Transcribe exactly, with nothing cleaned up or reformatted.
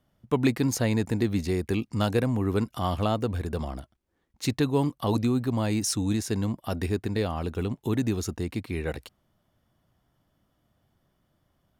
Republican സൈന്യത്തിന്റെ വിജയത്തിൽ നഗരം മുഴുവൻ ആഹ്ലാദഭരിതമാണ്, ചിറ്റഗോംഗ് ഔദ്യോഗികമായി സൂര്യസെന്നും അദ്ദേഹത്തിന്റെ ആളുകളും ഒരു ദിവസത്തേക്ക് കീഴടക്കി.